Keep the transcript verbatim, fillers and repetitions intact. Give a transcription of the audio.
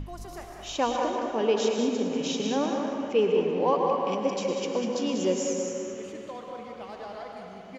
Shelton College International, Fairview Walk and the Church of Jesus.